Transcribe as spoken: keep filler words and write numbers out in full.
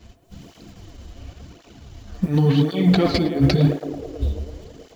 Нужны котлеты.